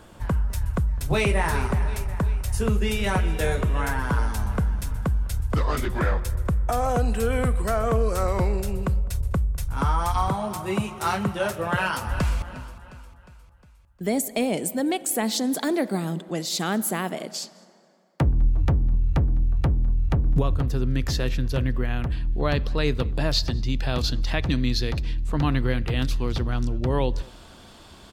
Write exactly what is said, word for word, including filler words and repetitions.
way down to the underground. The underground. Underground. Oh, the underground. This is the Mix Sessions Underground with Sean Savage. Welcome to the Mix Sessions Underground, where I play the best in deep house and techno music from underground dance floors around the world.